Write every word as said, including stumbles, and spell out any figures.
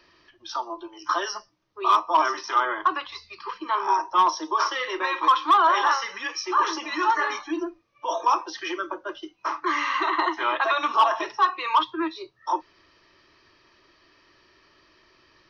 il me semble en deux mille treize. Oui. Par rapport à ah oui, c'est vrai, ouais. Ah bah tu suis tout finalement. Attends, c'est bossé les mecs. Mais franchement là, là, là c'est mieux, c'est ah, bossé mieux que d'habitude. Pourquoi? Parce que j'ai même pas de papier. C'est vrai. Ah bah ne prends plus de papier, moi je te le dis.